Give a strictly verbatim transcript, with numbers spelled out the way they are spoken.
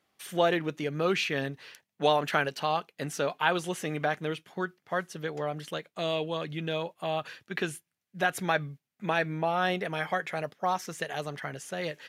flooded with the emotion while I'm trying to talk. And so I was listening back, and there was por- parts of it where I'm just like, uh, well, you know, uh, because that's my my mind and my heart trying to process it as I'm trying to say it.